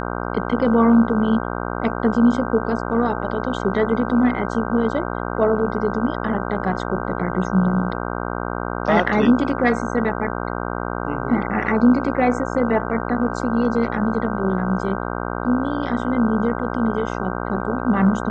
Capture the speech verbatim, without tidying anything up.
এর থেকে বরং তুমি একটা জিনিসে ফোকাস করো আপাতত, সেটা যদি তোমার অ্যাচিভ হয়ে যায় পরবর্তীতে তুমি আর একটা কাজ করতে পারবে সুন্দর মতো। তা আর ঠিক। আইডেন্টিটি ক্রাইসিসের ব্যাপার হুম হুম। হ্যাঁ, আর আইডেন্টিটি ক্রাইসিসের ব্যাপারটা হচ্ছে গিয়ে যে আমি যেটা বললাম যে তুমি আসলে নিজের প্রতি নিজের সৎ থাকো, মানুষ